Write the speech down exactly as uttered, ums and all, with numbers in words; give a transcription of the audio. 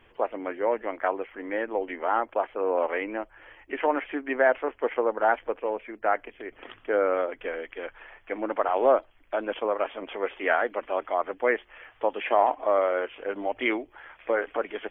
plaça Major, Joan Carles primer, l'Olivar, plaça de la Reina, i són estils diversos per celebrar el patró de la ciutat que, que, que, que, que amb una paraula han de celebrar Sant Sebastià, i per tal cosa, pues, tot això eh, és el motiu per, perquè